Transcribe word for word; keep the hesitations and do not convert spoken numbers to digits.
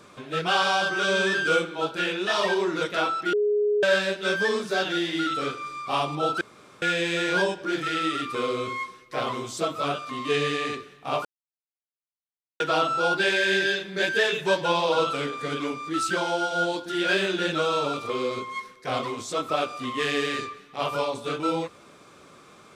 Aimable de monter là-haut, le capitaine vous invite à monter au plus vite, car nous sommes fatigués à d'aborder. Mettez vos bottes, que nous puissions tirer les nôtres, car nous sommes fatigués à force de bourre.